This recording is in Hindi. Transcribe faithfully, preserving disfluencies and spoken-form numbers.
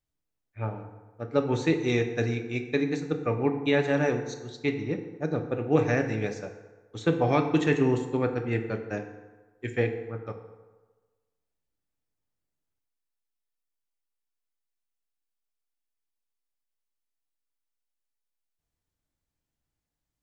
हाँ, मतलब उसे ए तरी एक तरीके से तो प्रमोट किया जा रहा है उस उसके लिए, है ना? पर वो है नहीं वैसा। उसमें बहुत कुछ है जो उसको मतलब ये करता है, इफ़ेक्ट मतलब।